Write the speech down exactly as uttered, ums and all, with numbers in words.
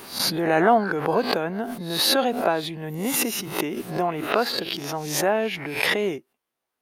de la langue bretonne ne serait pas une nécessité dans les postes qu'ils envisagent de créer.